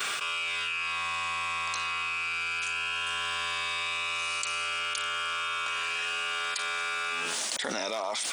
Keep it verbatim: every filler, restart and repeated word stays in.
Turn that off.